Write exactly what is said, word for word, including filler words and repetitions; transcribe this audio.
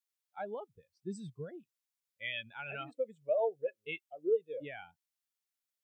I love this. This is great. And I don't I know. I think this movie's well written. It, I really do. Yeah.